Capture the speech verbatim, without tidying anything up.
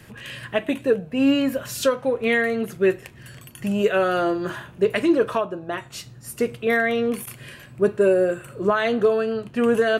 I picked up these circle earrings with the, um, the I think they're called the matchstick earrings with the line going through them.